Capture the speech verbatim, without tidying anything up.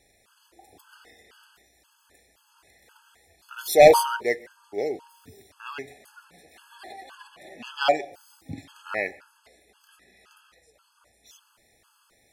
South deck. Whoa. Alright.